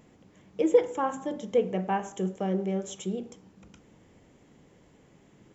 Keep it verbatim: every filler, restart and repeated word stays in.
is it faster to take the bus to Fernvale Street